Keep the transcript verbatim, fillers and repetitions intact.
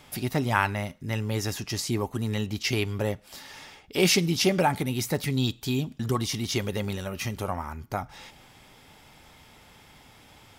italiane nel mese successivo, quindi nel dicembre. Esce in dicembre anche negli Stati Uniti, il dodici dicembre del millenovecentonovanta.